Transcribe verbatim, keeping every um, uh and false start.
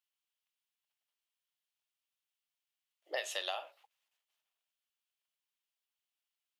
Mesela